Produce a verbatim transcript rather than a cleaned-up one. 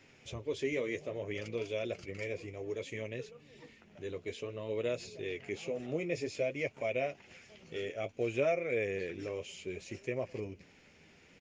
Sonjo, sí, hoy estamos viendo ya las primeras inauguraciones de lo que son obras eh, que son muy necesarias para eh, apoyar eh, los eh, sistemas productivos